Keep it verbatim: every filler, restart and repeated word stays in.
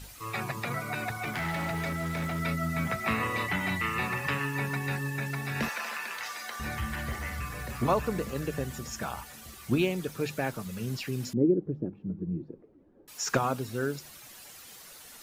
Welcome to In Defense of Ska. We aim to push back on the mainstream's negative perception of the music. Ska deserves